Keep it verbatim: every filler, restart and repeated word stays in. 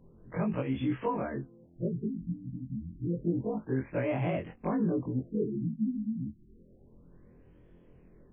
Companies you follow to stay ahead by local.